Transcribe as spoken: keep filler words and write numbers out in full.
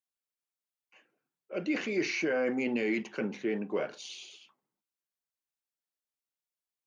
Ydych chi eisiau i mi wneud cynllun gwers?